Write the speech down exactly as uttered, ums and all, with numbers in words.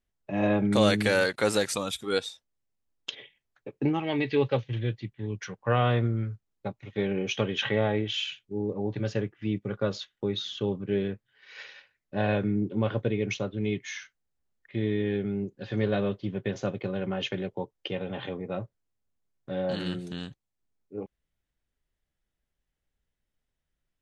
Qual é que Ahm, é, quais é que são as que vês? Normalmente eu acabo por ver tipo true crime, acabo por ver histórias reais. O- a última série que vi, por acaso, foi sobre ahm, uma rapariga nos Estados Unidos que hum, a família adotiva pensava que ela era mais velha do que era na realidade. Ahm, Uhum.